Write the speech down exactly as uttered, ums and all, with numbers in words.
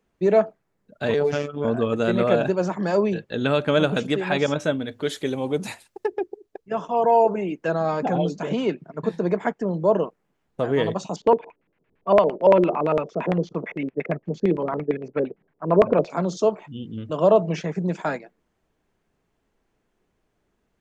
كبيره. ايوه فاهم واخش الموضوع ده، اللي الدنيا كانت هو بتبقى زحمه قوي. اللي هو كمان لو واخش هتجيب في حاجه ناس. مثلا من الكشك اللي موجود. يا خرابي، ده انا كان عايز إيه؟ مستحيل، انا كنت بجيب حاجتي من بره. يعني انا طبيعي. بصحى الصبح. اه اه على صحيان الصبح دي دي كانت مصيبه عندي بالنسبه لي. انا بكره صحيان الصبح م- م. لغرض مش هيفيدني في حاجه.